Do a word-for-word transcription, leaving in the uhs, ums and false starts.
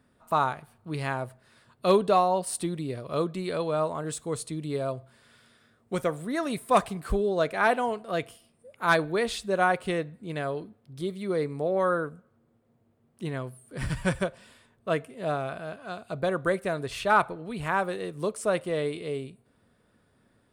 five, we have Odol Studio, O D O L underscore studio, with a really fucking cool, like, I don't, like, I wish that I could, you know, give you a more, you know, like uh, a, a better breakdown of the shop. But what we have, it, it looks like a, a